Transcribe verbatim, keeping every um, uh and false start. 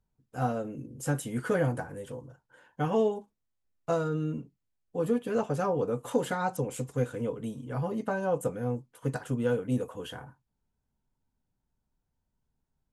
嗯，像体育课上打那种的。然后，嗯，我就觉得好像我的扣杀总是不会很有力，然后一般要怎么样会打出比较有力的扣杀？